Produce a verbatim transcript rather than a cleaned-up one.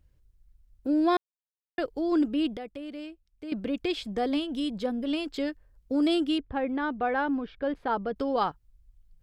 उ'आं, पर हून बी डटे रेह् ते ब्रिटिश दलें गी जंगलें च उ'नें गी फड़ना बड़ा मुश्कल साबत होआ।